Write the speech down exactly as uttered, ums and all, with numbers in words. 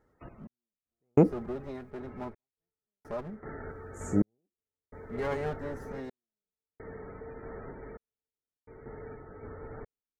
Hum? Sobrou dinheiro pra ele montar, sabe? Sim. E aí eu disse...